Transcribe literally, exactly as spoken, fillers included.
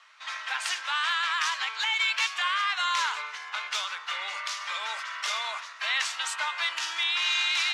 Passing by like Lady Godiva, I'm gonna go, go, go, there's no stopping me.